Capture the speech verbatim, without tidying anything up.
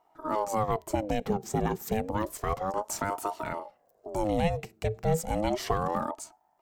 Unsere C D-Kapsel auf Februar zweitausendzwanzig an. Den Link gibt es in den Shownotes.